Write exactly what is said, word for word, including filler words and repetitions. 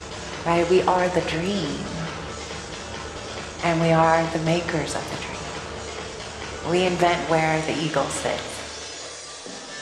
right? We are the dream, and we are the makers of the dream. We invent where the eagle sits.